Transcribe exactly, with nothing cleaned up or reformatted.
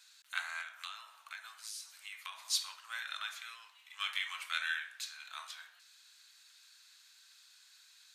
Uh, Niall, I know this is something you've often spoken about, and I feel you might be much better to answer.